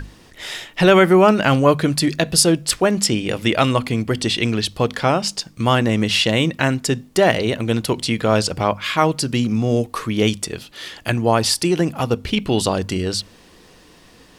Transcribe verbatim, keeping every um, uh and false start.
Hello everyone and welcome to episode twenty of the Unlocking British English podcast. My name is Shane and today I'm going to talk to you guys about how to be more creative and why stealing other people's ideas